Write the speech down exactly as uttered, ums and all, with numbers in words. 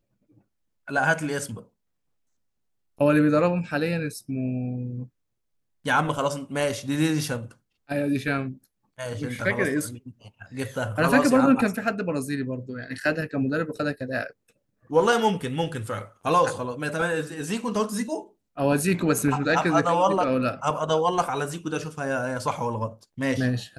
لا هات لي اسم بقى. هو اللي بيدربهم حاليا اسمه. يا عم خلاص ماشي، دي دي, دي شاب. ايوه دي شام. ماشي مش انت خلاص. فاكر اسمه. جبتها انا فاكر خلاص يا برضو عم ان كان في احسن. حد برازيلي برضو يعني خدها كمدرب وخدها كلاعب. والله ممكن ممكن فعلا، خلاص خلاص ما تمام. زيكو، انت قلت زيكو. او زيكو بس مش متاكد هبقى اذا كان ادور زيكو او لك لا. هبقى ادور لك على زيكو ده، اشوف هي هي صح ولا غلط. ماشي. ماشي.